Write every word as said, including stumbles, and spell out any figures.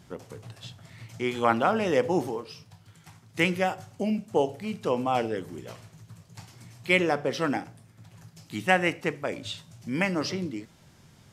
respuestas. Y cuando hable de bufos, tenga un poquito más de cuidado. Que es la persona, quizá de este país, menos índica